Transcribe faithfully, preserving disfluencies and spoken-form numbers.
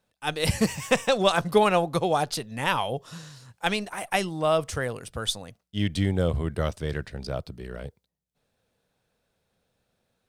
I mean, well, I'm going to go watch it now. I mean, I, I love trailers personally. You do know who Darth Vader turns out to be, right?